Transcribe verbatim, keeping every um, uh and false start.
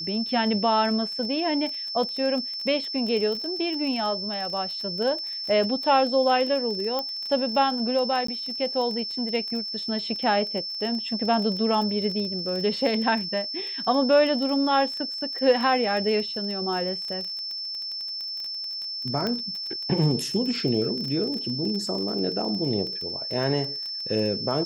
Benimki yani bağırması değil, hani atıyorum beş gün geliyordum, bir gün yazmaya başladı. Eee, bu tarz olaylar oluyor. Tabii ben global bir şirket olduğu için direkt yurt dışına şikayet ettim. Çünkü ben de duran biri değilim böyle şeylerde. Ama böyle durumlar sık sık her yerde yaşanıyor maalesef. Ben şunu düşünüyorum. Diyorum ki bu insanlar neden bunu yapıyorlar? Yani e, ben